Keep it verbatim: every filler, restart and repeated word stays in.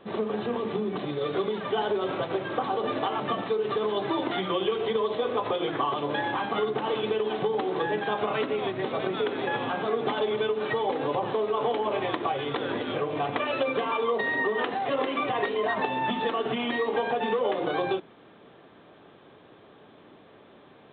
Faceva tutti, il commissario al sacrestano, alla stazione c'erano tutti, con gli occhi rossi e il cappello in mano, a salutarli per un poco, senza pretese, senza pretese, a salutarli per un poco, portò il lavoro nel paese, per un cartello giallo, con una scritta nera, diceva Dio, bocca di rosa,